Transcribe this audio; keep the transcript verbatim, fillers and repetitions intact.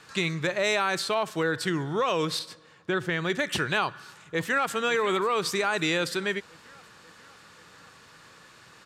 asking the A I software to roast their family picture. Now, if you're not familiar with a roast, the idea is to maybe